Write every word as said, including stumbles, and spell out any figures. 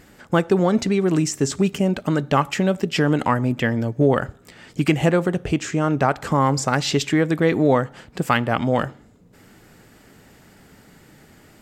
like the one to be released this weekend on the doctrine of the German army during the war. You can head over to patreon.com slash history of the Great War to find out more.